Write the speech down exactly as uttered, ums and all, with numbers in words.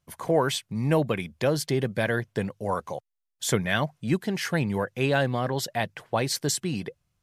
Of course, nobody does data better than Oracle. So now you can train your A I models at twice the speed